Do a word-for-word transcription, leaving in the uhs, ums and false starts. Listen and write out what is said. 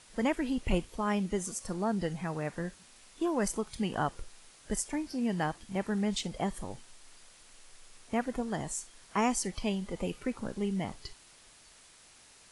Whenever he paid flying visits to London, however, he always looked me up, but strangely enough never mentioned Ethel. Nevertheless, I ascertained that they frequently met.